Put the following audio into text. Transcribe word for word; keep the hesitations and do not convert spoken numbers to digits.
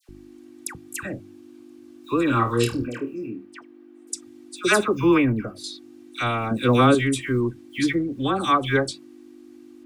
Hey, Boolean operations make it easy. So that's what Boolean does. Uh, it allows you to, using one object,